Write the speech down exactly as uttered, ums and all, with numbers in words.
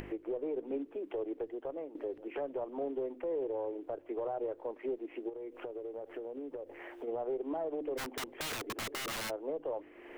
di aver mentito ripetutamente dicendo al mondo intero, in particolare al Consiglio di sicurezza delle Nazioni Unite, di non aver mai avuto l'intenzione di prendere le armi atomiche.